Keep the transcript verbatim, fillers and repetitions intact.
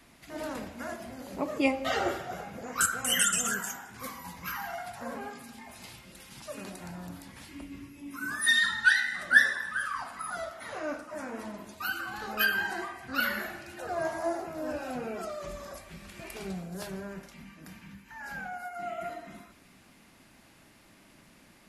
Ốc kia.